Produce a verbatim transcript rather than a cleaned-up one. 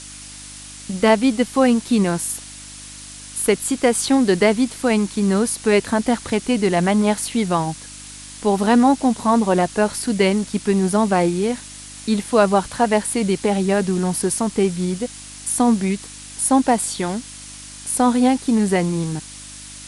David Fuenquinos. Cette citation de David Fuenquinos peut être interprétée de la manière suivante. Pour vraiment comprendre la peur soudaine qui peut nous envahir, il faut avoir traversé des périodes où l'on se sentait vide, sans but, sans passion, sans rien qui nous anime.